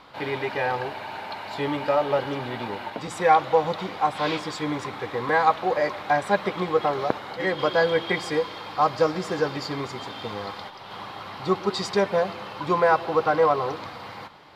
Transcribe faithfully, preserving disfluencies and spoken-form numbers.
के लिए लेके आया हूँ स्विमिंग का लर्निंग वीडियो, जिससे आप बहुत ही आसानी से स्विमिंग सीख सकते हैं। मैं आपको एक ऐसा टेक्निक बताऊंगा, ये बताए हुए ट्रिक से आप जल्दी से जल्दी स्विमिंग सीख सकते हैं। आप जो कुछ स्टेप है जो मैं आपको बताने वाला हूँ,